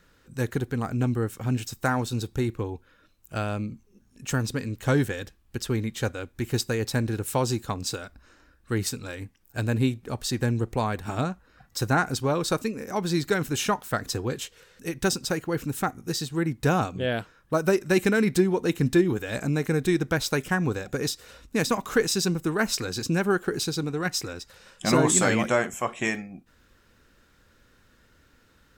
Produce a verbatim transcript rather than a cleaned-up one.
there could have been like a number of hundreds of thousands of people um, transmitting COVID between each other because they attended a Fozzy concert recently. And then he obviously then replied, huh? to that as well. So I think obviously he's going for the shock factor, which it doesn't take away from the fact that this is really dumb. Yeah. Like they, they can only do what they can do with it, and they're going to do the best they can with it. But it's yeah, it's not a criticism of the wrestlers. It's never a criticism of the wrestlers. And so, also, you, know, like, you don't fucking